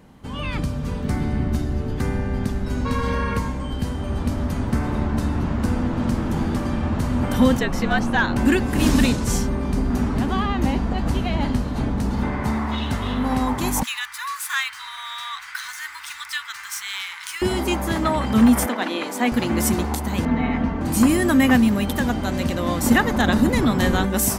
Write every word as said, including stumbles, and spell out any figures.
到着しました。ブルックリンブリッジ。やばい、めっちゃ綺麗。もう景色が超最高。風も気持ちよかったし、休日の土日とかにサイクリングしに行きたいよね。自由の女神も行きたかったんだけど、調べたら船の値段がす